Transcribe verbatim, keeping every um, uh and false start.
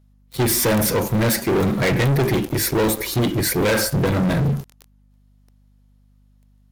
His sense of masculine identity is lost. He is less than a man.